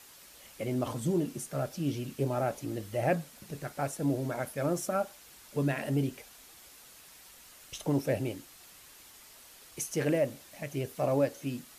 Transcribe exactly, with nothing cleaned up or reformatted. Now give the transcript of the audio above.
يعني المخزون الاستراتيجي الإماراتي من الذهب تتقاسمه مع فرنسا ومع أمريكا، باش تكونوا فاهمين. استغلال هذه الثروات في